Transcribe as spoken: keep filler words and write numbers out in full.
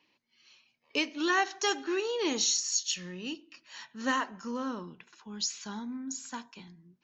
It left a greenish streak that glowed for some seconds.